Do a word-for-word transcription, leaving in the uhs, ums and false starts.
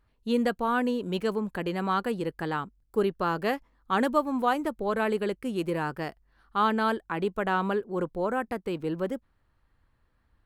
இந்த பாணி மிகவும் கடினமாக இருக்கலாம், குறிப்பாக அனுபவம் வாய்ந்த போராளிகளுக்கு எதிராக, ஆனால் அடிபடாமல் ஒரு போராட்டத்தை வெல்வது.